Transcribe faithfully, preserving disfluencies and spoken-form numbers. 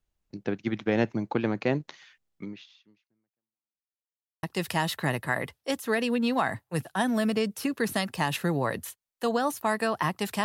انت بتجيب البيانات من كل مكان. مش مش Active Cash credit card. It's ready when you are with unlimited two percent cash rewards. The Wells Fargo Active Cash